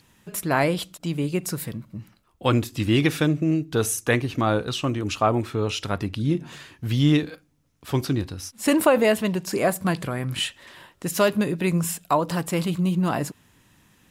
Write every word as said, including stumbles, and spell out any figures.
leicht, die Wege zu finden. Und die Wege finden, das, denke ich mal, ist schon die Umschreibung für Strategie. Wie funktioniert das? Sinnvoll wäre es, wenn du zuerst mal träumst. Das sollte man übrigens auch tatsächlich nicht nur als